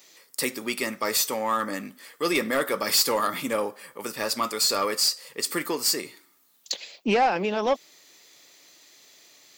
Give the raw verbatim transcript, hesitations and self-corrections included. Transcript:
take the weekend by storm and really America by storm, you know, over the past month or so. It's it's pretty cool to see. Yeah, I mean, I love